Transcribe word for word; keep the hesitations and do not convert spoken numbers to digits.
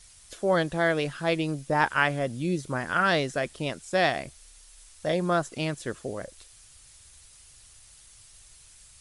for entirely hiding that I had used my eyes, I can't say. They must answer for it.